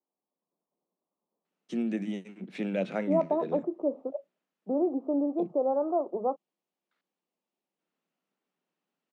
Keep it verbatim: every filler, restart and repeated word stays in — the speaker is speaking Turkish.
Kin dediğin filmler hangi? Ya ben açıkçası beni düşündürecek şeylerden de uzak.